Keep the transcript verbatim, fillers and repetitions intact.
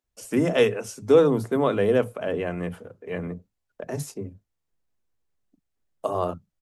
بس هي أصل الدول المسلمة قليلة في يعني في يعني في آسيا. اه